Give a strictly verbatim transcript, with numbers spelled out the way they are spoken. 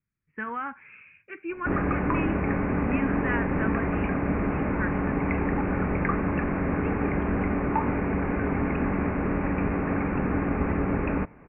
So, uh, if you want to get me, use that ability person.